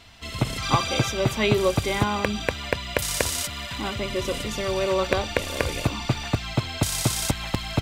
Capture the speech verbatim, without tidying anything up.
Okay, so that's how you look down. I don't think there's a, is there a way to look up? Yeah, there we go.